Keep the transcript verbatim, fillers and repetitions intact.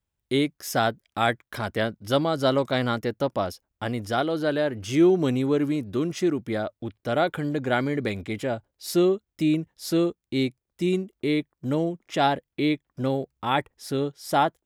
एक सात आठ खात्यांत जमा जालो काय ना तें तपास, आनी जालो जाल्यार जीयो मनी वरवीं दोनशें रुपया उत्तराखंड ग्रामीण बँकेच्या स तीन स एक तीन एक णव चार एक णव आठ स सात